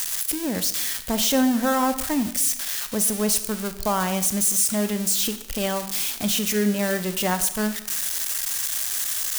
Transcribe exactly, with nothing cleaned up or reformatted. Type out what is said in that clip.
fears by showing her our pranks," was the whispered reply as Missus Snowdon's cheek paled and she drew nearer to Jasper.